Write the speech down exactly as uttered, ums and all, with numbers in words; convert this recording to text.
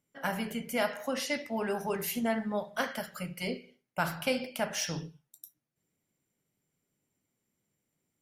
avait été approché pour le rôle finalement interprété par Kate Capshaw.